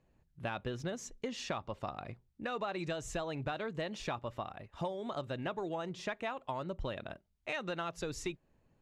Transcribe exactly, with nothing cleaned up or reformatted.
That business is Shopify. Nobody does selling better than Shopify, home of the number one checkout on the planet. And the not-so-secret